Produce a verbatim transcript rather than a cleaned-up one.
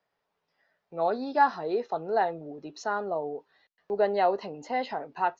我依家喺粉嶺蝴蝶山路，附近有停車場泊車